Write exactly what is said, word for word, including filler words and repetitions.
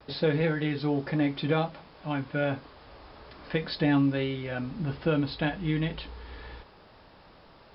So here it is all connected up. I've uh, fixed down the, um, the thermostat unit.